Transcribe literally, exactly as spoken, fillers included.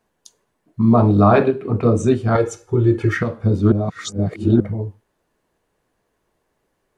Man leidet unter sicherheitspolitischer Persönlichkeitsverflechtung.